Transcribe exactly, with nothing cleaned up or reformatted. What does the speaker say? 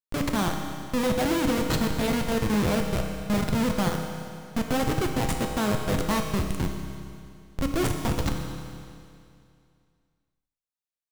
Independent groups who favored New York and Cuba, the president testified for accuracy. To this point,